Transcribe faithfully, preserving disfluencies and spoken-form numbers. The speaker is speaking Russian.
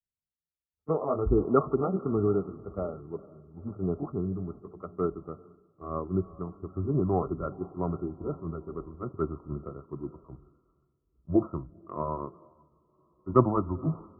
Ну, ладно, окей. Леха, понимаешь, что мы говорим, это такая вот внутренняя кухня, я не думаю, что пока стоит это а, вносить нам в обсуждение, но, ребят, если вам это интересно, дайте об этом знать, пожалуйста, в комментариях под выпуском. В общем, а, когда бывает звук,